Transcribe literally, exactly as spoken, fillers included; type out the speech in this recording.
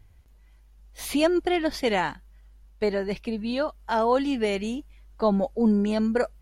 Siempre lo será, pero describió a Oliveri como un miembro